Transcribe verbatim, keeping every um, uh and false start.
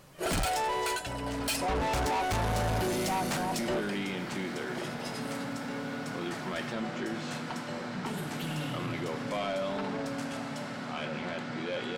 two thirty and two thirty. Those are for my temperatures. I'm gonna go file. I don't even have to do that yet.